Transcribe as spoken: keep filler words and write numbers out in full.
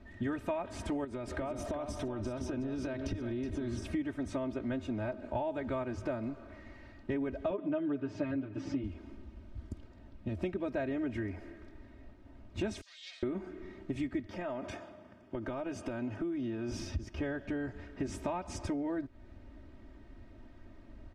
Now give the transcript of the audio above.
Your thoughts towards us, God's thoughts towards us, and His activity. There's a few different Psalms that mention that. All that God has done, it would outnumber the sand of the sea. You know, think about that imagery. Just for you, if you could count what God has done, who He is, His character, His thoughts toward